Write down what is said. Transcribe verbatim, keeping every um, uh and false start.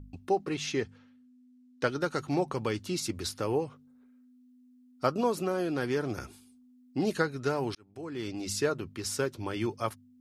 поприще, тогда как мог обойтись и без того. Одно знаю, наверное, никогда уже более не сяду писать мою авторскую